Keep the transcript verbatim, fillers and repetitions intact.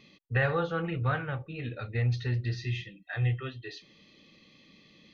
There was only one appeal against his decision and it was dismissed.